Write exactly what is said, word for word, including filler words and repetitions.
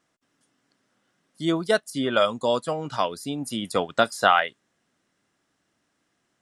要一至兩個鐘頭先至做得晒